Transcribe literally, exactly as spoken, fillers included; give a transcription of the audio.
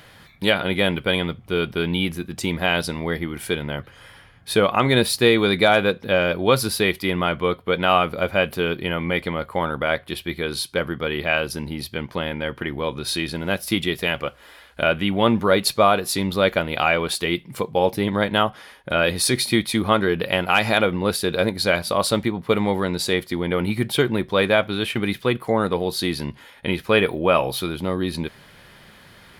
Yeah, and again, depending on the, the, the needs that the team has and where he would fit in there. So I'm going to stay with a guy that uh, was a safety in my book, but now I've I've had to you know make him a cornerback just because everybody has, and he's been playing there pretty well this season, and that's T J Tampa. Uh, the one bright spot, it seems like, on the Iowa State football team right now. Uh, he's six two, two hundred, and I had him listed. I think I saw some people put him over in the safety window, and he could certainly play that position, but he's played corner the whole season, and he's played it well, so there's no reason to...